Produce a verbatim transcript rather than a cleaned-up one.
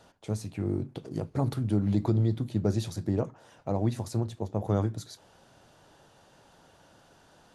Tu vois, c'est que t- il y a plein de trucs de l'économie et tout qui est basé sur ces pays-là. Alors oui, forcément, tu penses pas à première vue parce que